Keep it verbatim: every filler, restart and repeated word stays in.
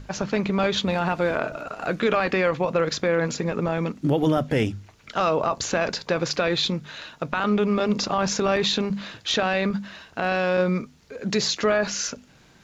Yes, I think emotionally I have a, a good idea of what they're experiencing at the moment. What will that be? Oh, upset, devastation, abandonment, isolation, shame, um, distress.